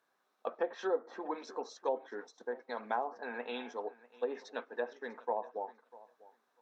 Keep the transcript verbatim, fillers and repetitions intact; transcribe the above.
A picture of two whimsical sculptures depicting a mouse and an angel placed in a pedestrian crosswalk.